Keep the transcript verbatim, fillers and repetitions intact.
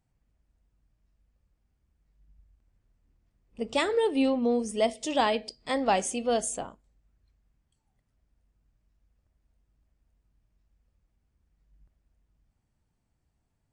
The camera view moves left to right and vice versa.